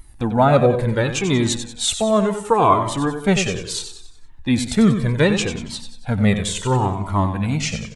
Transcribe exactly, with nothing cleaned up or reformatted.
The rival convention is spawn of frogs or of fishes. These two conventions have made a strong combination.